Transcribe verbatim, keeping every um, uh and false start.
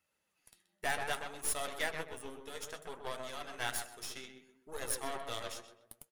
در دهمین سالگرد بزرگداشت قربانیان نسل‌کشی او اظهار داشت